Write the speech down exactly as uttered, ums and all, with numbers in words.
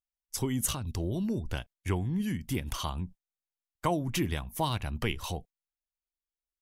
璀璨夺目的荣誉殿堂，高质量发展背后，